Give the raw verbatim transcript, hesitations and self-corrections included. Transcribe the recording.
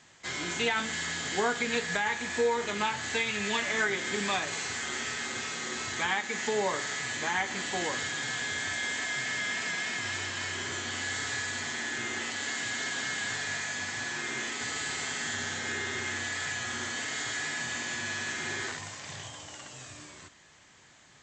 You see, I'm working this back and forth. I'm not staying in one area too much. Back and forth, back and forth.